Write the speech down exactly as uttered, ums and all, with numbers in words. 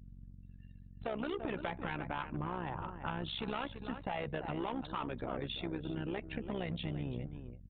So a little bit of background about Maya. Uh, she likes to say that a long time ago she was an electrical engineer